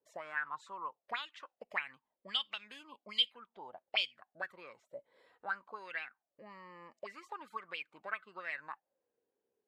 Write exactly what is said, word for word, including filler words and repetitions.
se ama solo calcio e cani, né bambini né cultura. Edda, da Trieste. O ancora, mm, esistono i furbetti, però chi governa